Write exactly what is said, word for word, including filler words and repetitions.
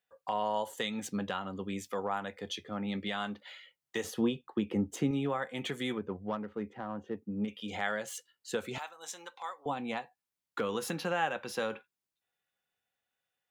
all things Madonna, Louise, Veronica, Ciccone, and beyond. This week, we continue our interview with the wonderfully talented Nikki Harris. So if you haven't listened to part one yet, go listen to that episode.